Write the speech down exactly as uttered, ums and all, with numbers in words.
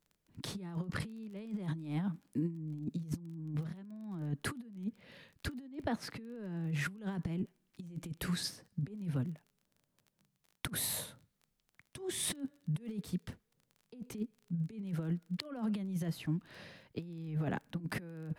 qui a repris l'année dernière. Ils ont vraiment euh, tout donné, tout donné parce que, euh, je vous le rappelle, ils étaient tous bénévoles. Tous. Tous ceux de l'équipe étaient bénévoles dans l'organisation. Et voilà, donc euh,